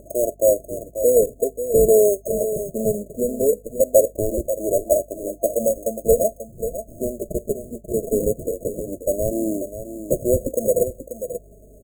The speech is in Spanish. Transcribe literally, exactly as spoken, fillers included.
corta, corta esto, pero si me entiende esta parte de escribir para que me un poco más compleja, compleja, siento que permite que el hecho de que mi canal, así así como así como